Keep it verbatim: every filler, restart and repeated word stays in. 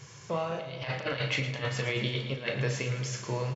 Well, it happened like three times already in like the same school.